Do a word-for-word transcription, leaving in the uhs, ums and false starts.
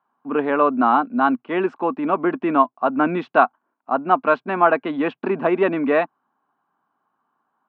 ಒಬ್ರು ಹೇಳೋದನ್ನ ನಾನು ಕೇಳಿಸ್ಕೋತೀನೋ ಬಿಡ್ತೀನೋ ಅದು ನನ್ನಿಷ್ಟ. ಅದನ್ನ ಪ್ರಶ್ನೆ ಮಾಡೋಕ್ಕೆ ಎಷ್ಟ್ರಿ ಧೈರ್ಯ ನಿಮಗೆ?